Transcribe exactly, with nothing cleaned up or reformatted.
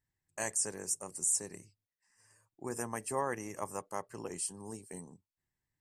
exodus of the city, with a majority of the population leaving.